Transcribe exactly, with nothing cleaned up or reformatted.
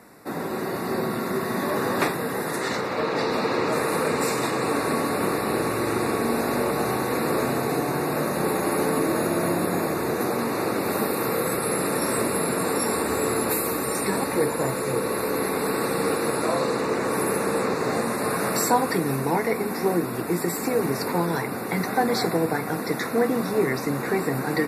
Requested. Assaulting a MARTA employee is a serious crime and punishable by up to twenty years in prison under